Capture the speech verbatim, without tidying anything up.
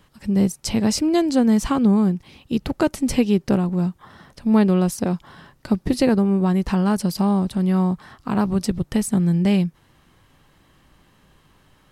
근데 제가 십 년 전에 사놓은 이 똑같은 책이 있더라고요. 정말 놀랐어요. 그 표지가 너무 많이 달라져서 전혀 알아보지 못했었는데